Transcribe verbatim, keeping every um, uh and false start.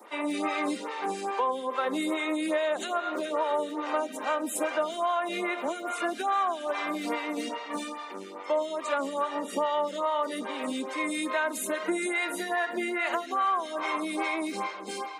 با غنی امر امت هم صدایی هم صدایی با جهان خاران گیتی در ستیز بی امانی